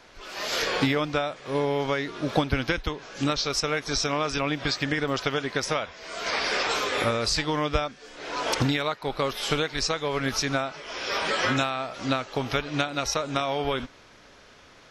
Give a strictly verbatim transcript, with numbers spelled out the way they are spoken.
I onda ovaj, u kontinuitetu naša selekcija se nalazi na olimpijskim igrama, što je velika stvar. E, sigurno da nije lako, kao što su rekli sagovornici na, na, na, konfer, na, na, na ovoj